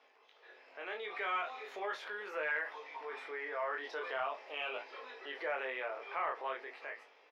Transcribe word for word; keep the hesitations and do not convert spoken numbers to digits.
And then you've got four screws there, which we already took out, and you've got a uh, power plug that connects